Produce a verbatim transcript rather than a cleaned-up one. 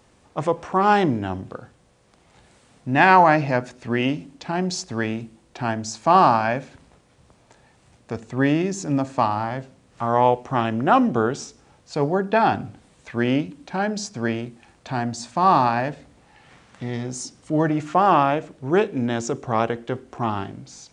of a prime number. Now I have three times three times five. The threes and the five are all prime numbers, so we're done. three times three times five is forty-five written as a product of primes.